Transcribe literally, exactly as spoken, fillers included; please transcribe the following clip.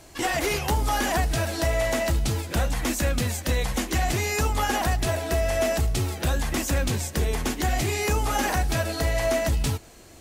यही उम्र है कर ले गलती से मिस्टेक, यही उम्र है कर ले गलती से मिस्टेक, यही